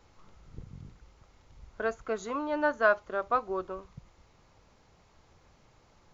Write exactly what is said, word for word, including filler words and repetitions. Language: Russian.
расскажи мне на завтра погоду